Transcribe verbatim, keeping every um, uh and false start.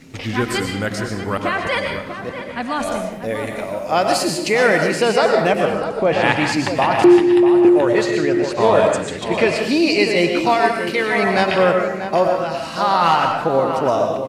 Jiu-Jitsu, the Mexican ground. Captain? I've lost him. There you go. Uh, this is Jared. He says, I would never question D C's boxing or history of the sport because he is a card-carrying member of the Hardcore Club.